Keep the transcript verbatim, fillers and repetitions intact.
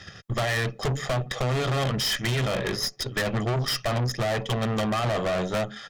Weil Kupfer teurer und schwerer ist, werden Hochspannungsleitungen normalerweise